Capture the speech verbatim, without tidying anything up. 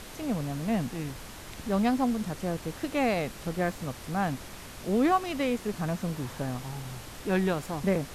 특징이 뭐냐면은 네. 영양 성분 자체가 이렇게 크게 저기할 수는 없지만 오염이 돼 있을 가능성도 있어요. 어, 열려서? 네.